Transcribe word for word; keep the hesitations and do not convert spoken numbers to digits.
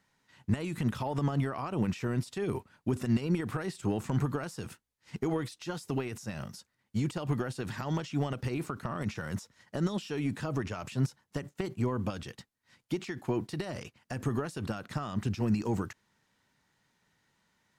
Now you can call them on your auto insurance too with the Name Your Price tool from Progressive. It works just the way it sounds. You tell Progressive how much you want to pay for car insurance, and they'll show you coverage options that fit your budget. Get your quote today at progressive dot com to join the over